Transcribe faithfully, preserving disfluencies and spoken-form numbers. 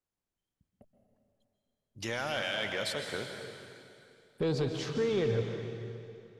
Yeah, I, I guess I could. There's a tree in it.